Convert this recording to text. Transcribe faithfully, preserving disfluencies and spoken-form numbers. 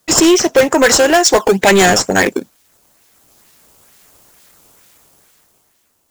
Sí, se pueden comer solas o acompañadas con algo.